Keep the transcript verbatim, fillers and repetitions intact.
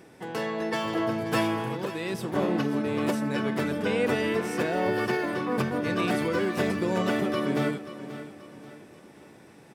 Oh, this road is never gonna pave itself. In these words, I'm gonna put food